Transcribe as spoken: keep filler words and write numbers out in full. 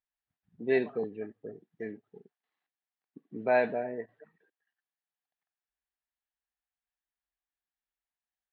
बिल्कुल, बिल्कुल, बिल्कुल। बाय-बाय।